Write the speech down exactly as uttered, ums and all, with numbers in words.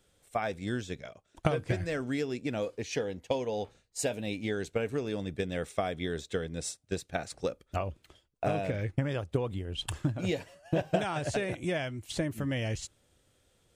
five years ago. So okay. I've been there really, you know, sure, in total seven, eight years, but I've really only been there five years during this this past clip. Oh, okay. Uh, Maybe like dog years. Yeah. No, same, yeah, same for me. I